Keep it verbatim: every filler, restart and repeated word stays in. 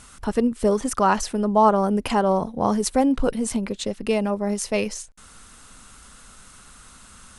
Puffin filled his glass from the bottle in the kettle while his friend put his handkerchief again over his face.